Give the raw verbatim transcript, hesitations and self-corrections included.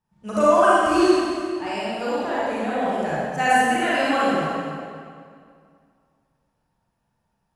No te voy a mentir. A mí me gusta vestirme bonita. O sea, sentirme bien bonita.